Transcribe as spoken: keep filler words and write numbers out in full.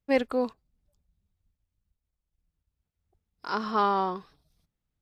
मेरे को। हाँ।